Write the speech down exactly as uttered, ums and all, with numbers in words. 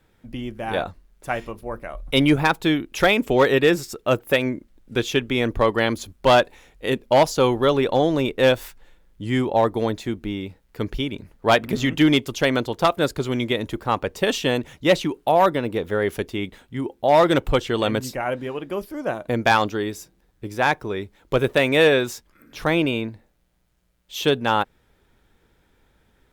be that yeah. type of workout. And you have to train for it. It is a thing that should be in programs, but it also really only if you are going to be competing, right? Because mm-hmm. you do need to train mental toughness, because when you get into competition, yes, you are going to get very fatigued. You are going to push your limits. And you got to be able to go through that. And boundaries. Exactly. But the thing is, training should not